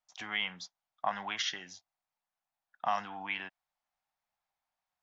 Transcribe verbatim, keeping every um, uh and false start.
dreams, and wishes, and we will